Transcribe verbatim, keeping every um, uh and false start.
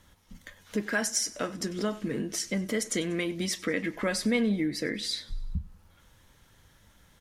The costs of development and testing may be spread across many users.